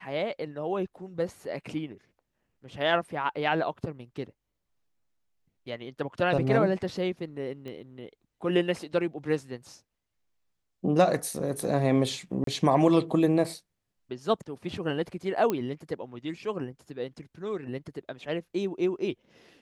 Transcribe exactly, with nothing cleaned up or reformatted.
الحياة ان هو يكون بس كلينر، مش هيعرف يع- يعلى اكتر من كده. يعني انت مقتنع بكده ولا تمام. انت شايف ان ان ان كل الناس يقدروا يبقوا presidents؟ لا اتس اتس هي مش مش معمولة لكل الناس. بالظبط. وفي شغلانات كتير قوي اللي انت تبقى مدير شغل، اللي انت تبقى انتربرنور، اللي انت تبقى مش عارف ايه وايه وايه.